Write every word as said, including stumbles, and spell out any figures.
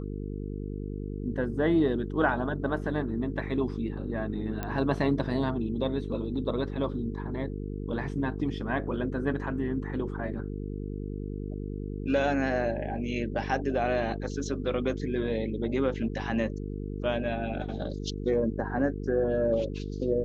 انت ازاي بتقول على ماده مثلا ان انت حلو فيها؟ يعني هل مثلا انت فاهمها من المدرس، ولا بتجيب درجات حلوه في الامتحانات، ولا حاسس انها بتمشي معاك، ولا انت ازاي بتحدد ان انت حلو في حاجه؟ لا، انا يعني بحدد على اساس الدرجات اللي اللي بجيبها في الامتحانات. فانا في امتحانات